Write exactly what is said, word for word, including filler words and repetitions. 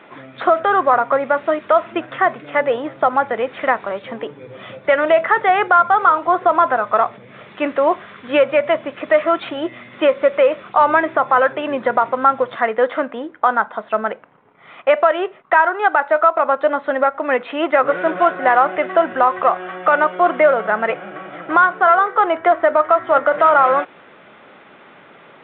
छोटरू बड़ करने सहित शिक्षा दीक्षा दे समाज में छिड़ा कर तेणु लेखा जाए बापा माँ को समादर कर किंतु जी जेते शिक्षित होछि सी सेते अमଣିଷ पालटी निज बापा माँ को छाड़ी देउछंती अनाथाश्रम रे। एपरी कारुण्यवाचक प्रवचन सुनिबाकु मिलछि जगतसिंहपुर जिलार तिर्तोल ब्लॉक कनकपुर देउल ग्राम रे। मां सरलांक नित्य सेवक स्वर्गत रावण